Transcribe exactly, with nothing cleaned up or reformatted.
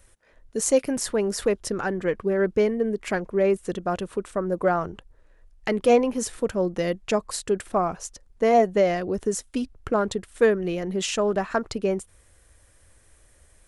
The second swing swept him under it, where a bend in the trunk raised it about a foot from the ground. And gaining his foothold there, Jock stood fast, there, there, with his feet planted firmly and his shoulder humped against